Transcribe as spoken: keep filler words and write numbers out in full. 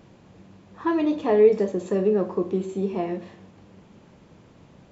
how many calories does a serving of Kopi C have